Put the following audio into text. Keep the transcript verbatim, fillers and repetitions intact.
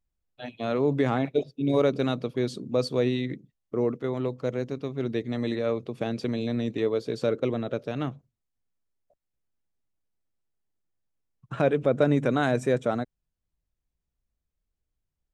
नहीं यार, वो बिहाइंड द सीन हो रहे थे ना, तो फिर बस वही रोड पे वो लोग कर रहे थे, तो फिर देखने मिल गया। वो तो फैन से मिलने नहीं दिए, वैसे सर्कल बना रहता है ना। अरे पता नहीं था ना, ऐसे अचानक।